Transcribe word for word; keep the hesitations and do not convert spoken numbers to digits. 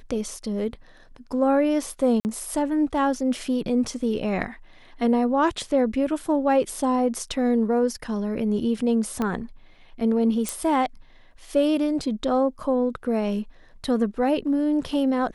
they stood, the glorious things seven thousand feet into the air, and I watched their beautiful white sides turn rose color in the evening sun, and when he set, fade into dull cold gray, till the bright moon came out